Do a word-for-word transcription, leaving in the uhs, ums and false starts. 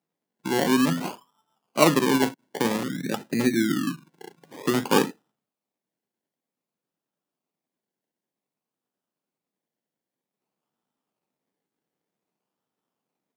لعلمك أقدر أقولك احتياجي يكون كويس.